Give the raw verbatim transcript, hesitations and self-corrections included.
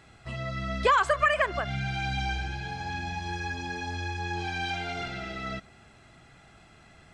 क्या असर पड़ेगा इन पर?